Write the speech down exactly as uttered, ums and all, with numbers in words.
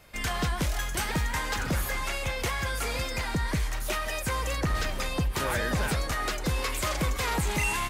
Where's that?